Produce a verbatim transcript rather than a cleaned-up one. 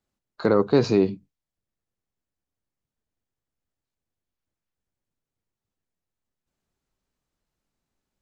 Creo que sí.